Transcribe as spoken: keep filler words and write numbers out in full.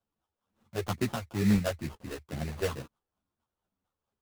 Mutta pitääkin niin nätisti, että hän veden.